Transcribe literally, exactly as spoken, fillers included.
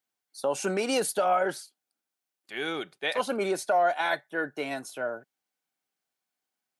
Social media stars. Dude. They... Social media star, actor, dancer.